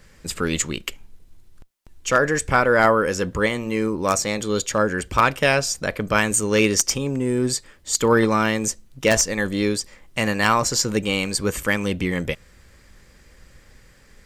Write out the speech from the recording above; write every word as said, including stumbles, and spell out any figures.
It's for each week. Chargers Powder Hour is a brand new Los Angeles Chargers podcast that combines the latest team news, storylines, guest interviews, and analysis of the games with friendly beer and banter.